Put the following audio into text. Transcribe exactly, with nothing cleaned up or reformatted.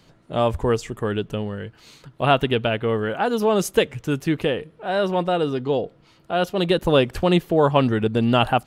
Oh, of course, record it. Don't worry. I'll have to get back over it. I just want to stick to the two K. I just want that as a goal. I just want to get to like twenty-four hundred and then not have